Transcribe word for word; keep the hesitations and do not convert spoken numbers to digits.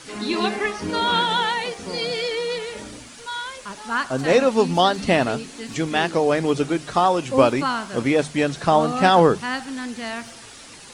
You are precisely a native of Montana, June McElwain was a good college buddy of E S P N's Colin Cowherd.